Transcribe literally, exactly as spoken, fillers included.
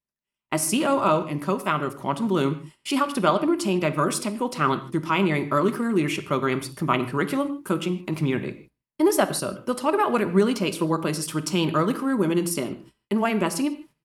As C O O and co-founder of Quantum Bloom, she helps develop and retain diverse technical talent through pioneering early career leadership programs combining curriculum, coaching, and community. In this episode, they'll talk about what it really takes for workplaces to retain early career women in STEM and why investing in